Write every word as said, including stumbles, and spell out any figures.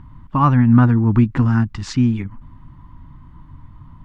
Father and Mother will be glad to see you.